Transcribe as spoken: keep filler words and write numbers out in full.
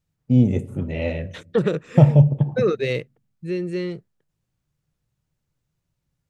いいですね。なので、全然